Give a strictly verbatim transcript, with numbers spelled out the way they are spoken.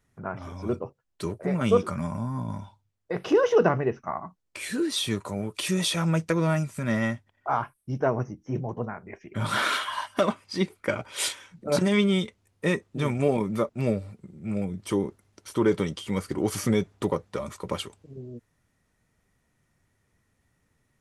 話をすると。どこがいいかな。え、九州ダメですか？九州か。九州あんま行ったことないんですね。あ、実は私、地元なんですよ。マジか。ちなみに、え、じゃあもう、もう、もう、ちょ、ストレートに聞きますけど、おすすめとかってあるんですか、場所。